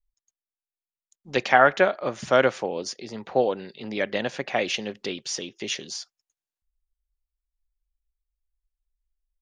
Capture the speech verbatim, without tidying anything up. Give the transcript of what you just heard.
The character of photophores is important in the identification of deep sea fishes.